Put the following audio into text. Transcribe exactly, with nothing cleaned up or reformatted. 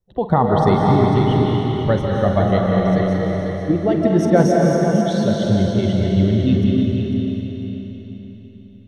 Multiple conversation. President Trump on January sixth. We'd like to discuss each such communication with you in detail.